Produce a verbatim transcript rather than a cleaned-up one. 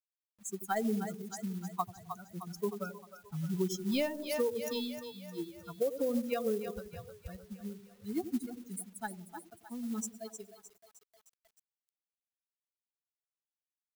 социальными различными факторами, да, то есть насколько там, в его семье все окей, и работу он делает, и так далее. Поэтому, наверное, все-таки социальный фактор, он у нас, кстати,